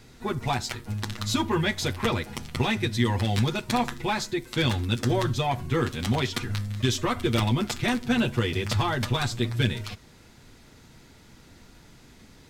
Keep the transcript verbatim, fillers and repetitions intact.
Liquid plastic. Supermix acrylic blankets your home with a tough plastic film that wards off dirt and moisture. Destructive elements can't penetrate its hard plastic finish.